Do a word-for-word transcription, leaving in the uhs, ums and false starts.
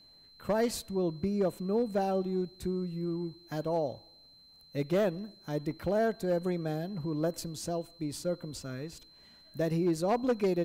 Christ will be of no value to you at all. Again, I declare to every man who lets himself be circumcised that he is obligated